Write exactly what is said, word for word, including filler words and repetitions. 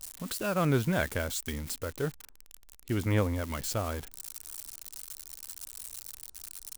"What's that on his neck?" asked the inspector. He was kneeling at my side.